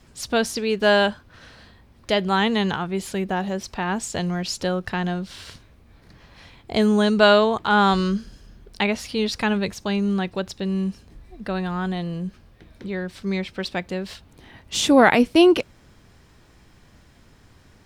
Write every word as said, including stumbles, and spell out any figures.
supposed to be the deadline, and obviously that has passed, and we're still kind of in limbo. Um, I guess can you just kind of explain like what's been going on and your from your perspective? Sure. I think